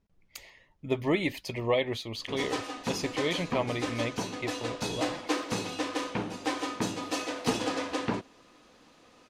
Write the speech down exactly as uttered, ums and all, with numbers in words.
The brief to the writers was clear: a situation comedy makes people laugh.